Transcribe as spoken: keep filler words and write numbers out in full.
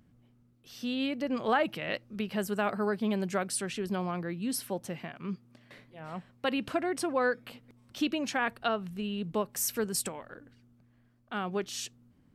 he didn't like it because without her working in the drugstore, she was no longer useful to him. Yeah. But he put her to work keeping track of the books for the store, uh, which